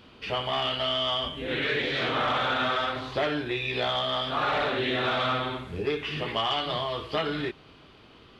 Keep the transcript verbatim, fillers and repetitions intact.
क्षमाना सल्लीला निरीक्षमाना सल्ली